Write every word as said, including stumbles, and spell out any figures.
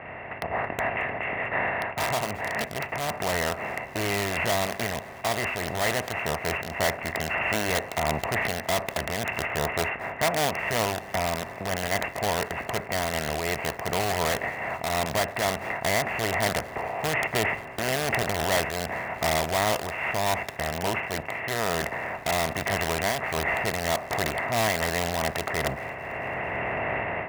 Um, the top layer is, um, you know, obviously right at the surface. In fact, you can see it um, pushing up against the surface. That won't show um, when the next pour is put down and the waves are put over it. Um, but um, I actually had to push this into the resin uh, while it was soft and mostly cured um, because it was actually sitting up pretty high and I didn't want it to create a